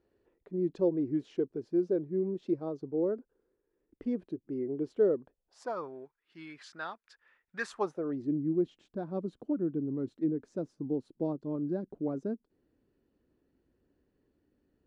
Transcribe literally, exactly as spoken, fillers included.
Can you tell me whose ship this is and whom she has aboard? Peeved at being disturbed. So, he snapped, this was the reason you wished to have us quartered in the most inaccessible spot on deck, was it?